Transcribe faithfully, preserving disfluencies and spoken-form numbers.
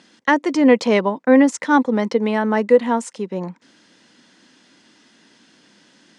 At the dinner table, Ernest complimented me on my good housekeeping.